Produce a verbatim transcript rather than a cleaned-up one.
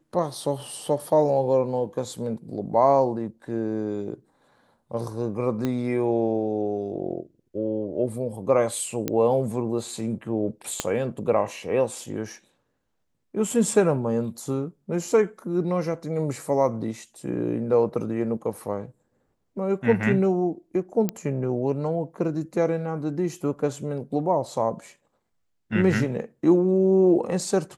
Pá, só, só falam agora no aquecimento global e que regrediu, o- houve um regresso a um vírgula cinco por cento graus Celsius. Eu sinceramente, eu sei que nós já tínhamos falado disto ainda outro dia no café, mas eu Uhum. continuo, eu continuo a não acreditar em nada disto, do aquecimento global, sabes? Uhum. Imagina, eu em certo